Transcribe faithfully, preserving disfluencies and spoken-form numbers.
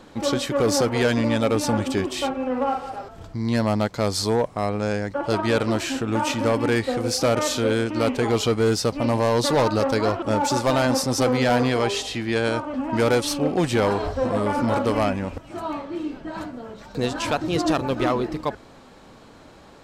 Przeciwko zabijaniu nienarodzonych dzieci. Nie ma nakazu, ale bierność ludzi dobrych wystarczy dlatego, żeby zapanowało zło. Dlatego przyzwalając na zabijanie właściwie biorę współudział w mordowaniu. Świat nie jest czarno-biały, tylko